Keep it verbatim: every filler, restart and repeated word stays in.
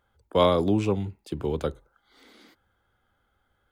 по лужам, типа вот так.